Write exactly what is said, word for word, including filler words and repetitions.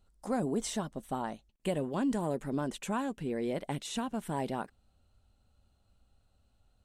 grow with Shopify. Get a one dollar per month trial period at shopify dot com.